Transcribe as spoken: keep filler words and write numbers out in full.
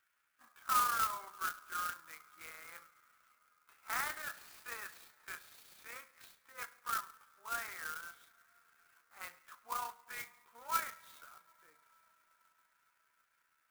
turnover during the game, ten assists to six different players, and twelve big points.